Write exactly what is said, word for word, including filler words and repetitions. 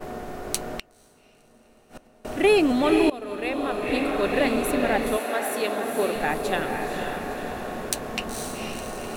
Ring moluorore ma pink kod ranyisi maratong' masiemo korka acham.